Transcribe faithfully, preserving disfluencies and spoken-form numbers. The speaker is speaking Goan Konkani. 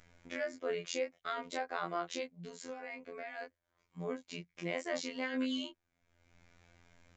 जज परीक्षेत आमच्या कामाक्षेक दुसरो रँक मेळत म्हूण चिंतलेंच नाशिल्लें आमी.